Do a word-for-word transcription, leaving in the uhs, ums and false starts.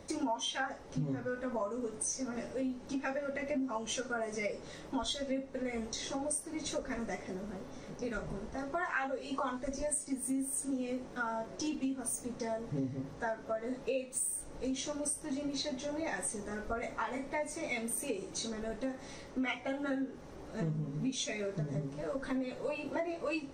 মশা কিভাবে ওটা বড় হচ্ছে, মানে ওই কিভাবে ওটাকে ধ্বংস করা যায়, মশার রিপেলেন্ট সমস্ত কিছু ওখানে দেখানো হয় এরকম। তারপর আরো এই কন্টাজিয়াস ডিজিজ নিয়ে টিবি হসপিটাল, তারপরে এইডস, এই সমস্ত জিনিসের জন্যই আছে। তারপরে আরেকটা আছে এমসিএইচ, মানে ওটা ম্যাটারনাল বিষয় ওটা থাকে ওখানে, ওই মানে ওই